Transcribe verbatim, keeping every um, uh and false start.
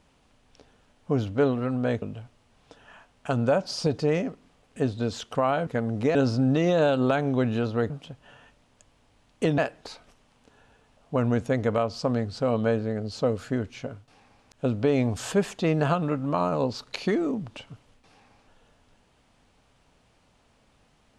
whose builder and maker. And that city is described and get as near language as we can in it when we think about something so amazing and so future, as being fifteen hundred miles cubed.